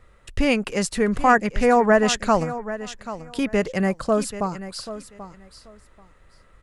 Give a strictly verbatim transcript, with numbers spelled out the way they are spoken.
Pink is to impart Pink a pale reddish color. Keep it in a close box.